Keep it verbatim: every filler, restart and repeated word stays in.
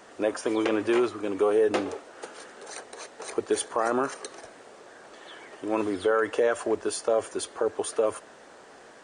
Next thing we're going to do is we're going to go ahead and put this primer. You want to be very careful with this stuff, this purple stuff.